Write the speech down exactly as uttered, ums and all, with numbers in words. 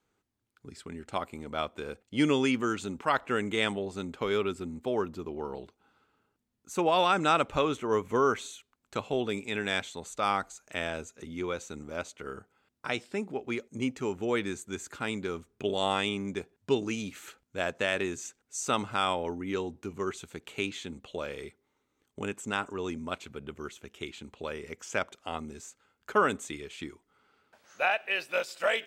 At least when you're talking about the Unilevers and Procter and Gamble's and Toyotas and Fords of the world. So while I'm not opposed or averse to holding international stocks as a U S investor, I think what we need to avoid is this kind of blind belief that that is somehow a real diversification play when it's not really much of a diversification play except on this currency issue. That is the straight